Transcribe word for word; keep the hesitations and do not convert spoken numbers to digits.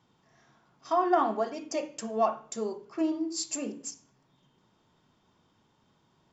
How long will it take to walk to Queen Street?